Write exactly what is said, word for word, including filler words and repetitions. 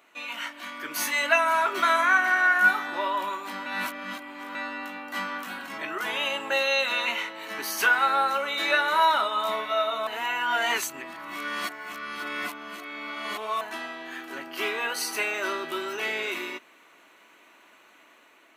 Comme c'est la marron and read me the story of a listener. Like you still believe.